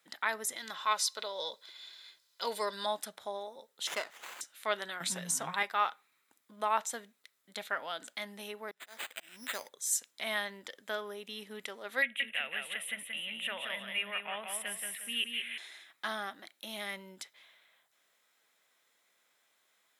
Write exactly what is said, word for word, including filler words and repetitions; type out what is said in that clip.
I was in the hospital over multiple shifts for the nurses. Mm-hmm. So I got lots of different ones, and they were just angels. And the lady who delivered Judah was just an angel, and they were all so sweet. Um, and